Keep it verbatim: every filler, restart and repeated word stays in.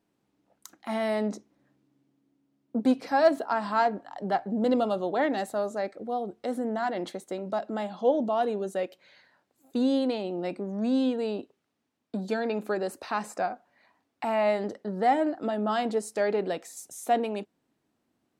And because I had that minimum of awareness, I was like, well, isn't that interesting? But my whole body was like feeling, like really yearning for this pasta. And then my mind just started like sending me